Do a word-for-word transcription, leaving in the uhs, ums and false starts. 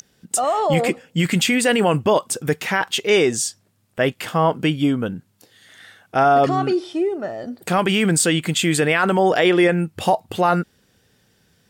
Oh. You can, you can choose anyone, but the catch is they can't be human. Um, they can't be human? Can't be human, so you can choose any animal, alien, pot, plant.